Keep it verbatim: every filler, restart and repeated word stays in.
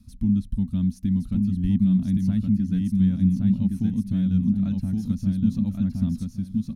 des Bundesprogramms Demokratie leben ein Zeichen gesetzt werden, um auf Vorurteile und Alltagsrassismus aufmerksam zu